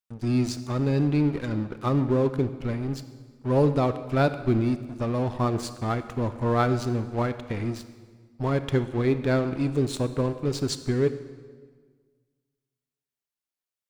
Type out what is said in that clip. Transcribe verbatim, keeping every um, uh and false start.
These unending and unbroken plains rolled out flat beneath the low-hung sky to a horizon of white haze, might have weighed down even so dauntless a spirit.